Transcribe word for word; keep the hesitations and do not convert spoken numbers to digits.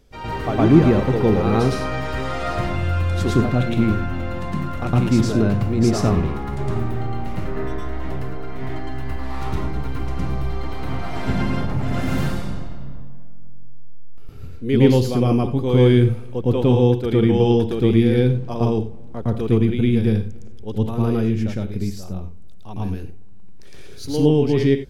Ľudia okolo nás sú takí, akí sme my sami. Milosť vám a pokoj od toho, ktorý bol, ktorý je a ktorý príde, od Pána Ježiša Krista. Amen. Slovo Božie